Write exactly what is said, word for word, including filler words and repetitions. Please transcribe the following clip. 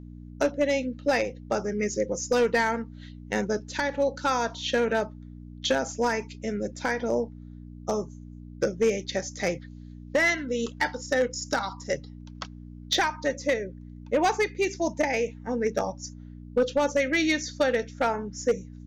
Opening played, but the music was slowed down, and the title card showed up just like in the title of the V H S tape. Then the episode started. Chapter two. It was a peaceful day on the docks, which was a reused footage from